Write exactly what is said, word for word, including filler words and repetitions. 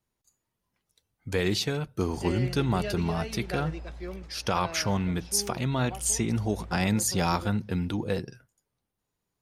Welcher berühmte Mathematiker starb schon mit zwei mal zehn hoch eins Jahren im Duell?